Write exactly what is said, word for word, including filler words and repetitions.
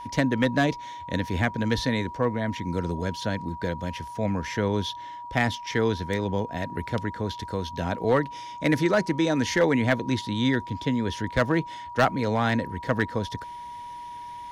ten to midnight. And if you happen to miss any of the programs, you can go to the website. We've got a bunch of former shows, past shows available at recovery coast to coast dot org. And if you'd like to be on the show and you have at least a year continuous recovery, drop me a line at recovery coast to coast.